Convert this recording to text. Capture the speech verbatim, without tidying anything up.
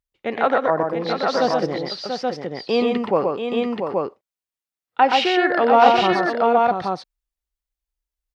and other articles of sustenance, sustenance. End quote, end quote. I've shared a lot of possible